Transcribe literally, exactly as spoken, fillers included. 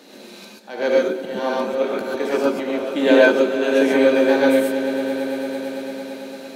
अगर यहाँ पर किसी की की जाए तो जैसे कि मैंने